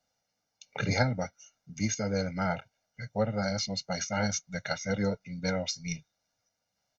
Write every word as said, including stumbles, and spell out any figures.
Grijalba, vista del mar, recuerda esos paisajes de caserío inverosímil.